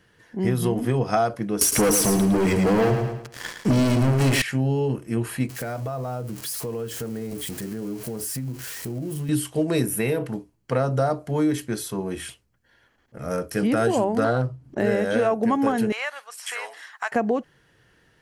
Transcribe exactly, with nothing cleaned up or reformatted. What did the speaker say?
Uhum. Resolveu rápido a situação do meu irmão e não deixou eu ficar abalado psicologicamente, entendeu? Eu consigo, eu uso isso como exemplo para dar apoio às pessoas, a Que tentar bom. ajudar, É, de é, alguma tentar te... maneira você acabou